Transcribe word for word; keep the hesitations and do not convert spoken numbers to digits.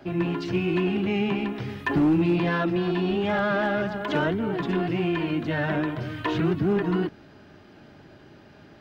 ছিলে তুমি আমি আজ চলো চলে যাই শুধু